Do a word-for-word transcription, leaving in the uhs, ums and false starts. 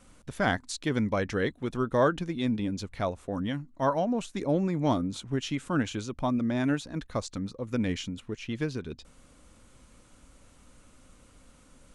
The facts given by Drake with regard to the Indians of California are almost the only ones which he furnishes upon the manners and customs of the nations which he visited.